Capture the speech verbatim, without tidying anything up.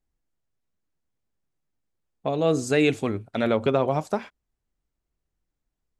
خلاص زي الفل، انا لو كده هروح افتح.